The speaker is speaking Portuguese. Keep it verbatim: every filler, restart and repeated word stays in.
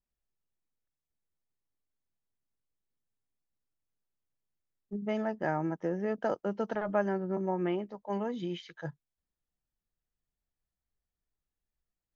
Bem legal, Matheus. Eu tô, eu tô trabalhando no momento com logística.